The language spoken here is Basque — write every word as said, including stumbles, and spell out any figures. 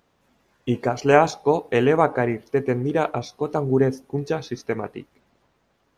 Ikasle asko elebakar irteten dira askotan gure hezkuntza sistematik.